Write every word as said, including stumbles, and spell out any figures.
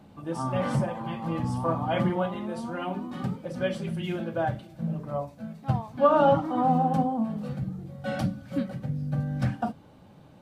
This next segment is for everyone in this room, especially for you in the back, little girl. Whoa.